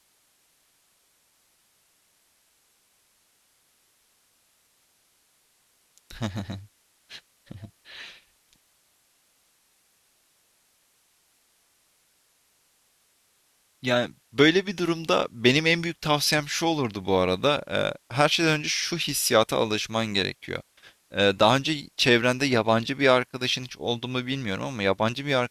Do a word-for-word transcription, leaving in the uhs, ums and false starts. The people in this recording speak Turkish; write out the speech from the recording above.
Yani böyle bir durumda benim en büyük tavsiyem şu olurdu bu arada. Eee, her şeyden önce şu hissiyata alışman gerekiyor. Eee, daha önce çevrende yabancı bir arkadaşın hiç oldu mu bilmiyorum ama yabancı bir